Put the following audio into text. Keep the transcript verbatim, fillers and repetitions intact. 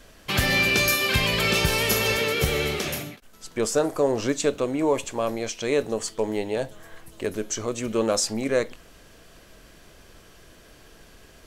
Z piosenką Życie to miłość mam jeszcze jedno wspomnienie, kiedy przychodził do nas Mirek